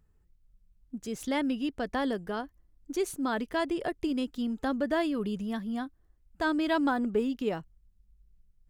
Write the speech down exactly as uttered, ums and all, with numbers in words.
जिसलै मिगी पता लग्गा जे स्मारिका दी हट्टी ने कीमतां बधाई ओड़ी दियां हियां तां मेरा मन बेही गेआ।